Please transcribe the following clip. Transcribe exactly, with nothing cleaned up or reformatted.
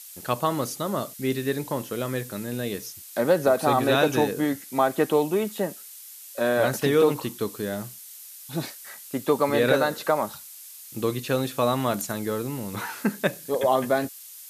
Kapanmasın ama verilerin kontrolü Amerika'nın eline geçsin. Evet zaten Yoksa Amerika güzeldi. Çok büyük market olduğu için. E, ben seviyordum TikTok... TikTok'u ya. TikTok Amerika'dan çıkamaz. Doggy Challenge falan vardı, sen gördün mü onu? Yok abi ben